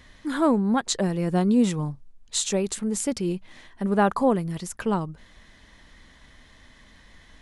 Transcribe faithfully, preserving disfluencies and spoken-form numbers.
Home much earlier than usual, straight from the city and without calling at his club.